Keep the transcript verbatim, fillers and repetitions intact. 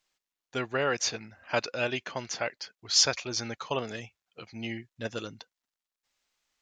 The Raritan had early contact with settlers in the colony of New Netherland.